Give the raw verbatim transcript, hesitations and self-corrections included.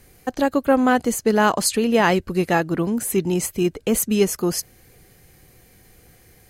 यात्राको क्रममा त्यसबेला अस्ट्रेलिया आइपुगेका गुरुङ सिडनी स्थित एसबीएसको